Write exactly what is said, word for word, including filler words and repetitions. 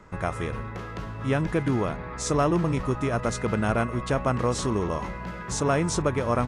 kafir. Yang kedua, selalu mengikuti atas kebenaran ucapan Rasulullah. Selain sebagai orang